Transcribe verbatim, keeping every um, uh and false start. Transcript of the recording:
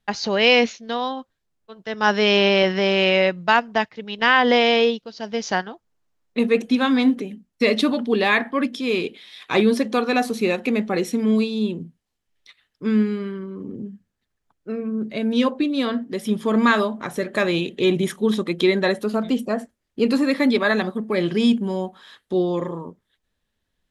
a Soez, ¿no? Con tema de, de bandas criminales y cosas de esas, ¿no? Efectivamente, se ha hecho popular porque hay un sector de la sociedad que me parece muy, mm, mm, en mi opinión, desinformado acerca de el discurso que quieren dar estos artistas, y entonces dejan llevar a lo mejor por el ritmo, por